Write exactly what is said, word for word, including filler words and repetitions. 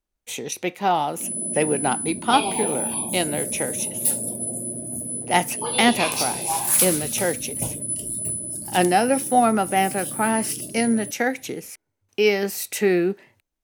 churches because they would not be popular in their churches. That's Antichrist in the churches. Another form of Antichrist in the churches is to